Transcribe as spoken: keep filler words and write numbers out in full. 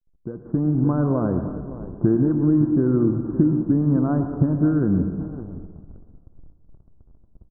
that changed my life to enable me to cease being an I-Kenter and